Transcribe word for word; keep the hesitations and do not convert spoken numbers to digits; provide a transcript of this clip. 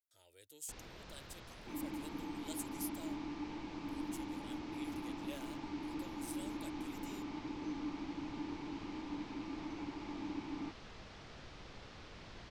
हांवें तो स्टोव तांचे घराफाटल्यान दवरलासो दिसता. तांच्या घरांत पेट घेतल्यार म्हाका उसरावन काडटलीं तीं.